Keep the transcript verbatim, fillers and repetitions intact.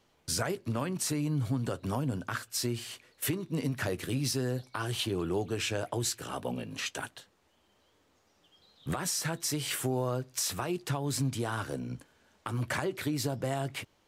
Seit neunzehnhundertneunundachtzig finden in Kalkriese archäologische Ausgrabungen statt. Was hat sich vor zweitausend Jahren am Kalkrieser Berg